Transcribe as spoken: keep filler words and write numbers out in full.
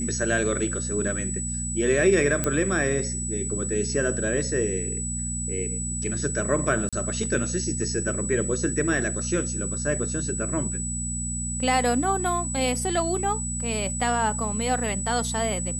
sale algo rico seguramente. Y el, ahí el gran problema es, eh, como te decía la otra vez, eh, eh, que no se te rompan los zapallitos. No sé si te, se te rompieron, pues es el tema de la cocción. Si lo pasás de cocción se te rompen. Claro, no, no, eh, solo uno que estaba como medio reventado ya de, de